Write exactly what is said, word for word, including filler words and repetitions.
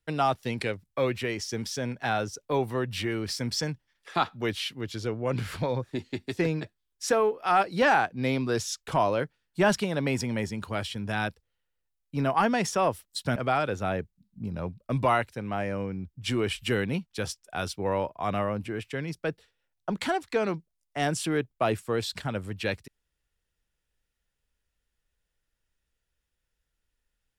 not think of O J Simpson as Overdue Simpson, ha. which which is a wonderful thing. So, uh, yeah, nameless caller, you're asking an amazing, amazing question that, you know, I myself spent about as I, you know, embarked on my own Jewish journey, just as we're all on our own Jewish journeys. But I'm kind of going to answer it by first kind of rejecting.